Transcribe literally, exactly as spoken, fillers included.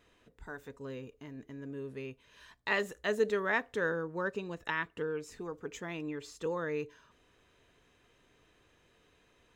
perfectly in, in the movie. As as a director, working with actors who are portraying your story,